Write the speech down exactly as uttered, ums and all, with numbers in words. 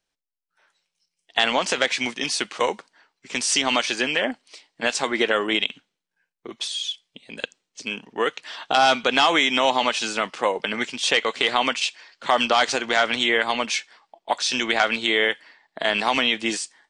And once I've actually moved into the probe, we can see how much is in there, and that's how we get our reading. Oops, and that didn't work. Uh, but now we know how much is in our probe, and then we can check, okay, how much carbon dioxide do we have in here, how much oxygen do we have in here, and how many of these